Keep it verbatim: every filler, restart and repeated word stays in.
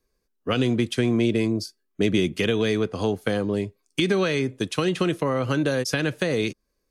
running between meetings, maybe a getaway with the whole family. Either way, the twenty twenty-four Hyundai Santa Fe